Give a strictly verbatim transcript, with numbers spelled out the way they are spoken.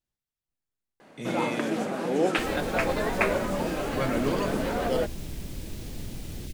Eh, bueno, el uno